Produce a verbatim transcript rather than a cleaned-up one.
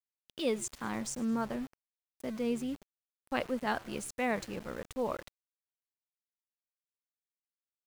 "He is tiresome, mother," said Daisy, quite without the asperity of a retort.